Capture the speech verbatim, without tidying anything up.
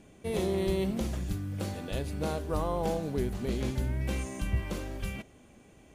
And that's not wrong with me.